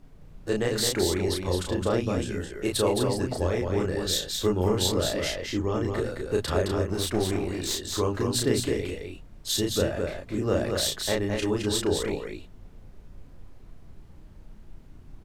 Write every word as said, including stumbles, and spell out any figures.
The next story is posted by user It's Always the Quiet One S for more slash erotica. The title of the story is Drunken Steak. Sit back, relax, and enjoy the story.